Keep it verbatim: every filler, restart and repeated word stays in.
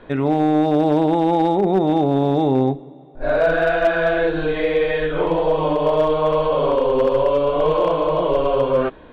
هللويا.